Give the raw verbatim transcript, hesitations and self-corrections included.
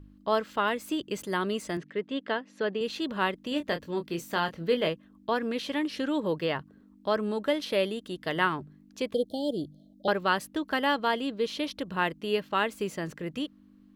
और फ़ारसी इस्लामी संस्कृति का स्वदेशी भारतीय तत्वों के साथ विलय और मिश्रण शुरू हो गया और मुगल शैली की कलाओं, चित्रकारी और वास्तुकला वाली विशिष्ट भारतीय फ़ारसी संस्कृति